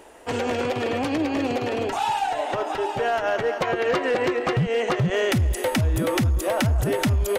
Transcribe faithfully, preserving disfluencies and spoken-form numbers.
बहुत प्यार करते हैं अयोध्या से हम।